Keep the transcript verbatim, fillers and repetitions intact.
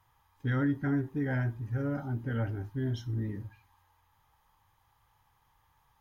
teóricamente garantizada ante las Naciones Unidas